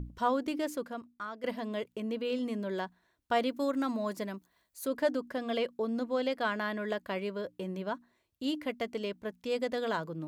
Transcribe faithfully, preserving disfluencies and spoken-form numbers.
ഭൗതികസുഖം ആഗ്രഹങ്ങൾ എന്നിവയിൽനിന്നുള്ള പരിപൂർണ്ണമോചനം സുഖദുഃഖങ്ങളെ ഒന്നുപോലെ കാണാനുള്ള കഴിവ് എന്നിവ ഈ ഘട്ടത്തിലെ പ്രത്യേകതകളാകുന്നു.